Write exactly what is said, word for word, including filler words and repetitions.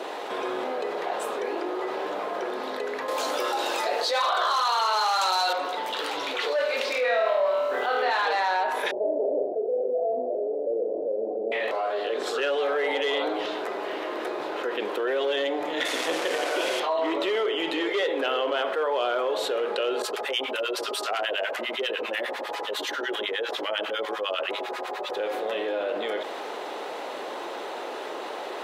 That's three. Good job! Look at you, a badass. Exhilarating, freaking thrilling. you do you do get numb after a while, so it does the pain does subside after you get in there. It truly is mind over body. It's definitely a new experience.